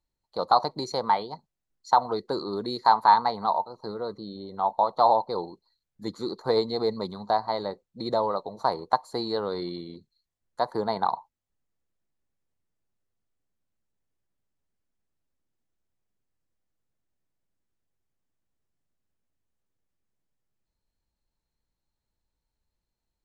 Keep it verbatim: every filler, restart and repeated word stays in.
kiểu tao thích đi xe máy á, xong rồi tự đi khám phá này nọ các thứ, rồi thì nó có cho kiểu dịch vụ thuê như bên mình không ta, hay là đi đâu là cũng phải taxi rồi các thứ này nọ?